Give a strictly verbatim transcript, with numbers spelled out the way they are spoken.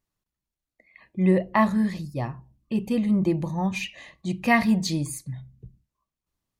Le Haruriyya était l'une des branches du kharidjisme.